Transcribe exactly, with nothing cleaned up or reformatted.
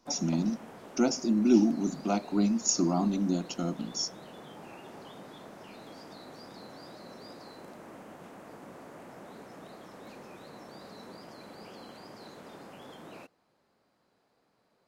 men dressed in blue with black rings surrounding their turbans.